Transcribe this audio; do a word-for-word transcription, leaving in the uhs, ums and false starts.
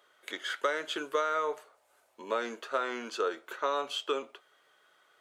expansion valve maintains a constant